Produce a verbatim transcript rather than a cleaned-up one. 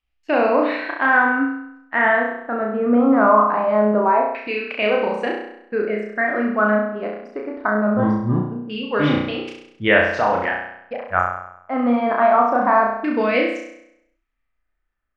So, um, as some of you may know, I am the wife to Caleb Olson, who is currently one of the acoustic guitar members mm-hmm. of the worship mm. team. Yes, solid guy. Yes. Yeah. And then I also have two boys.